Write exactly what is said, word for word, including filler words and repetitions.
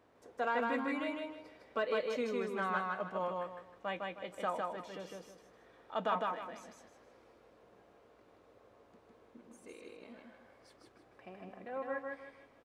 that I've been reading, but it too is not a book like itself. It's just about things. Let's see. Pan that over.